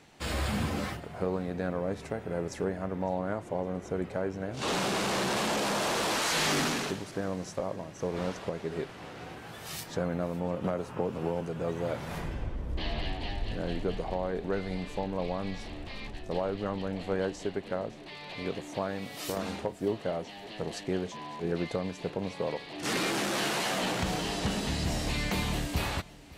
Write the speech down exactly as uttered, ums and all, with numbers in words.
hurling you down a racetrack at over three hundred mile an hour, five hundred thirty k's an hour. People stand on the start line, thought an earthquake had hit. Show me another motorsport in the world that does that. You know, you've got the high revving Formula Ones, the low grumbling V eight supercars. You've got the flame throwing top fuel cars that'll scare the shit out of you every time you step on the throttle.